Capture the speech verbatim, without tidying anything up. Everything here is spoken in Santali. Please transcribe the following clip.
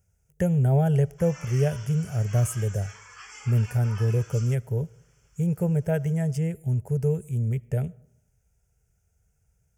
ᱢᱤᱫᱴᱟᱝ ᱱᱟᱣᱟ ᱞᱮᱯᱴᱚᱯ ᱨᱮᱭᱟᱜ ᱜᱤᱧ ᱟᱨᱫᱟᱥ ᱞᱮᱫᱟ, ᱢᱮᱱᱠᱷᱟᱱ ᱜᱚᱲᱚ ᱠᱟᱹᱢᱤᱭᱟᱹ ᱠᱚ ᱤᱧ ᱠᱚ ᱢᱮᱛᱟᱫᱤᱧᱟ ᱡᱮ ᱩᱱᱠᱩ ᱫᱚ ᱤᱧ ᱢᱤᱫᱴᱟᱝ